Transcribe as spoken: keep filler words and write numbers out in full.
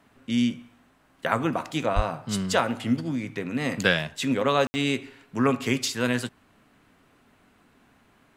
이 약을 막기가 쉽지 않은 빈부국이기 때문에 네. 지금 여러 가지 물론 게이츠 재단에서